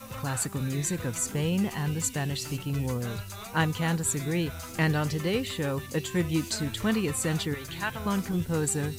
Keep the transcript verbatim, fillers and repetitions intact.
classical music of Spain and the Spanish-speaking world. I'm Candice Agree, and on today's show, a tribute to twentieth century Catalan composer